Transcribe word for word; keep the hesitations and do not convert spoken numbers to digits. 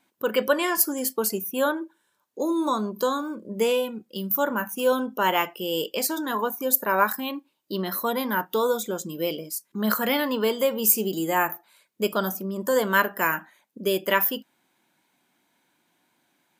porque pone a su disposición un montón de información para que esos negocios trabajen y mejoren a todos los niveles. Mejoren a nivel de visibilidad, de conocimiento de marca, de tráfico.